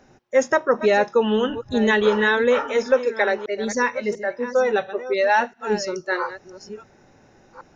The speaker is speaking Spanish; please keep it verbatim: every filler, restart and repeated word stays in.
Esta propiedad común, inalienable, es lo que caracteriza el estatuto de la propiedad horizontal.